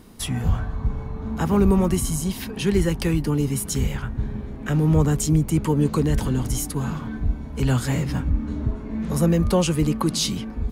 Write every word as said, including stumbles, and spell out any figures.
Avant le moment décisif, je les accueille dans les vestiaires. Un moment d'intimité pour mieux connaître leurs histoires et leurs rêves. Dans un même temps, je vais les coacher,